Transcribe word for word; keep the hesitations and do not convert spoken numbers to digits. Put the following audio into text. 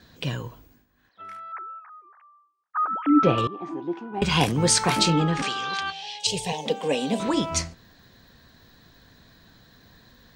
Go. One day, as the little red hen was scratching in a field, she found a grain of wheat.